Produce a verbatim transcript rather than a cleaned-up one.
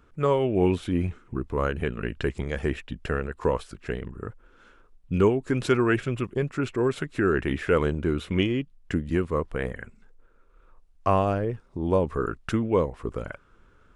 "No, Wolsey," replied Henry, taking a hasty turn across the chamber. "No considerations of interest or security shall induce me to give up Anne. I love her too well for that.